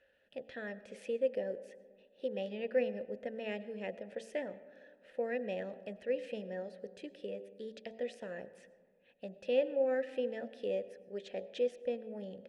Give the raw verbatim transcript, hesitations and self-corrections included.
At time to see the goats, he made an agreement with the man who had them for sale, for a male and three females with two kids each at their sides, and ten more female kids which had just been weaned.